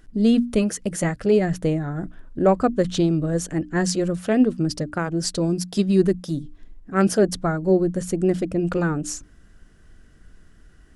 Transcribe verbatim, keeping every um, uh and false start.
Leave things exactly as they are, lock up the chambers, and as you're a friend of Mister Cardlestone's, give you the key, answered Spargo with a significant glance.